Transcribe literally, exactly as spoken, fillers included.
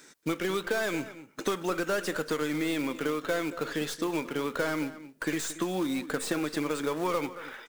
Мы привыкаем к той благодати, которую имеем, мы привыкаем ко Христу, мы привыкаем к кресту и ко всем этим разговорам.